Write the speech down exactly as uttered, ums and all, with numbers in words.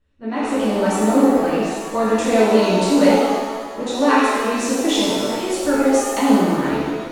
The Mexican must know the place, or the trail leading to it, which last would be sufficient for his purpose and mine.